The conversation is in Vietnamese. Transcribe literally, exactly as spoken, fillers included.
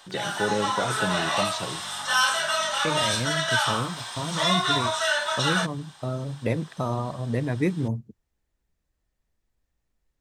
Dạng cô đơn quá cần người tâm sự. Cái này á, thực sự khó nói chứ đi. Ông biết không? Ờ, để ờ, để mà viết một